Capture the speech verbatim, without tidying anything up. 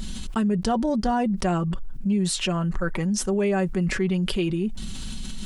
I'm a double-dyed dub, mused John Perkins, the way I've been treating Katie.